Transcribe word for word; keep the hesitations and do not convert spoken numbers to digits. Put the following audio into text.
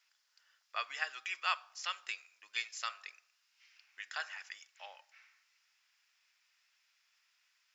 But we have to give up something to gain something. We can't have it all.